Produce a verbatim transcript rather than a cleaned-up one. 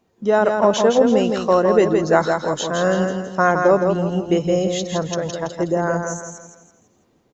گر عاشق و میخواره به دوزخ باشند، فردا بینی بهشت همچون کف دست.